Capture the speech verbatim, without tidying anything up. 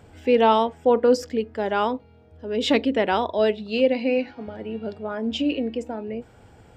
फिर आओ, photos click कराओ हमेशा की तरह। और ये रहे हमारी भगवान जी, इनके सामने